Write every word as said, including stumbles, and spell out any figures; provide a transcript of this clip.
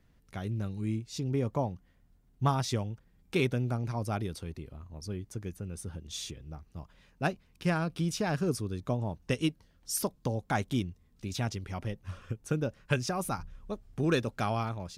甲因两位圣庙讲，马上过灯光透早你就吹到啊！哦，所以这个真的是很悬啦哦。来，骑机车的好处就是讲吼，第一速度介紧，而且真飘撇，真的很潇洒。我补咧都高啊吼，